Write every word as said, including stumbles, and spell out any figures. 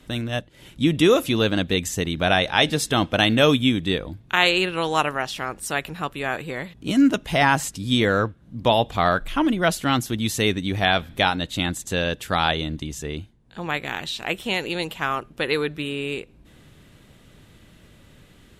thing that you do if you live in a big city, but I, I just don't, but I know you do. I eat at a lot of restaurants, so I can help you out here. In the past year, ballpark, how many restaurants would you say that you have gotten a chance to try in D C? Oh my gosh, I can't even count, but it would be